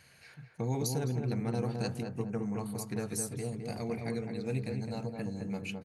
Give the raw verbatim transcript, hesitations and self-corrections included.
فهو بص، انا بن- لما انا رحت اديك بروجرام ملخص كده في السريع، انت اول حاجه بالنسبه لي كان ان انا اروح الممشى.